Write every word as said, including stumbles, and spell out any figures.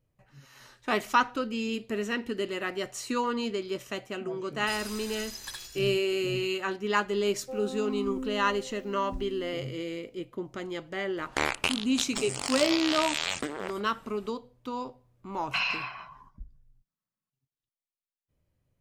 Cioè il fatto di, per esempio, delle radiazioni, degli effetti a lungo termine, e al di là delle esplosioni nucleari, Chernobyl e, e compagnia bella, tu dici che quello non ha prodotto morte?